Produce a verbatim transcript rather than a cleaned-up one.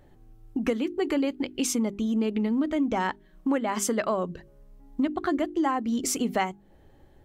Galit na galit na isinatinig ng matanda mula sa loob. Napakagat labi si Yvette.